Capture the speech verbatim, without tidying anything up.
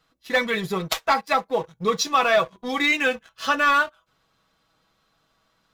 희랑별님 손 딱 잡고 놓지 말아요. 우리는 하나